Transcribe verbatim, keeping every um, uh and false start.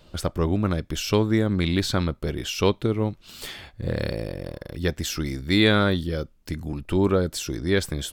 Στα προηγούμενα επεισόδια μιλήσαμε περισσότερο ε, για τη Σουηδία, για την κουλτούρα της Σουηδίας, την